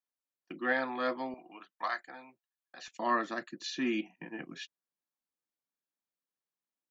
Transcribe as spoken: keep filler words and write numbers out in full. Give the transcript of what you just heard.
The ground level was blackening as far as I could see, and it was